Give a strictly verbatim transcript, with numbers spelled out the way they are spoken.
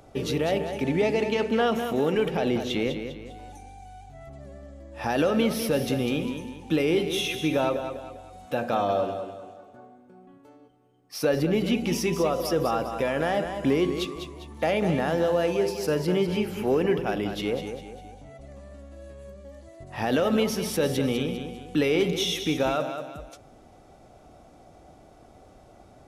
जरा कृपया करके अपना फोन उठा लीजिए। हेलो मिस सजनी, please pick up the call. सजनी जी, किसी को आपसे बात करना है, प्लीज टाइम ना गवाइए। सजनी जी फोन उठा लीजिए। हेलो मिस सजनी, प्लीज पिक अप।